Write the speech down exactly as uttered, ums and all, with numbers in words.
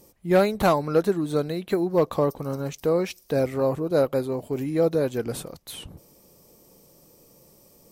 یا این تعاملات روزانه‌ای که او با کارکنانش داشت در راهرو، در غذاخوری یا در جلسات.